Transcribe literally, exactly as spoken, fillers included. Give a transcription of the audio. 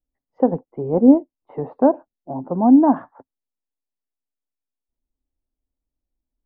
Selektearje 'tsjuster' oant en mei 'nacht'.